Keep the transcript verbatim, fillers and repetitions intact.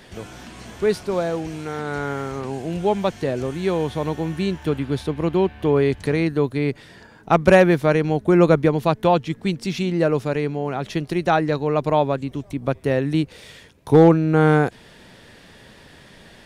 Questo è un, uh, un buon battello, io sono convinto di questo prodotto e credo che a breve faremo quello che abbiamo fatto oggi qui in Sicilia, lo faremo al Centro Italia con la prova di tutti i battelli, con... Uh,